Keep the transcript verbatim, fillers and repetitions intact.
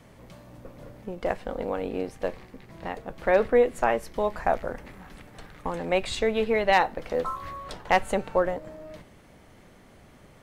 You definitely want to use the that appropriate size spool cover. I want to make sure you hear that because that's important.